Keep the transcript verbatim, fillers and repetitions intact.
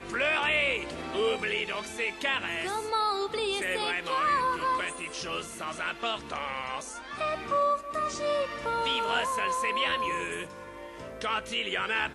Pleurer! Oublie donc ces caresses! Comment oublier ces caresses? C'est vraiment une toute petite chose sans importance. Et pourtant j'y pense. Vivre seul, c'est bien mieux. Quand il y en a